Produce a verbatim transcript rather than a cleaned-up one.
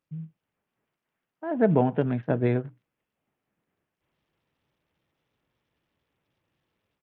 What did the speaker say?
Mas é bom também saber.